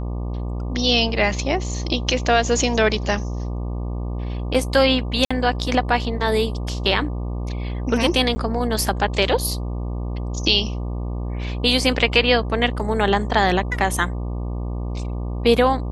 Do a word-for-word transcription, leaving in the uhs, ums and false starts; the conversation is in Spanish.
Bien, gracias. ¿Y qué estabas haciendo ahorita? Estoy viendo aquí la página de IKEA porque Ujú. tienen como unos zapateros Sí. y yo siempre he querido poner como uno a la entrada de la casa, pero